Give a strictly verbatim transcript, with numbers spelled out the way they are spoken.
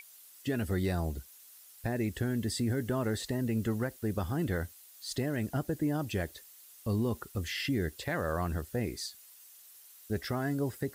Jennifer yelled. Patty turned to see her daughter standing directly behind her, staring up at the object, a look of sheer terror on her face. The triangle fixed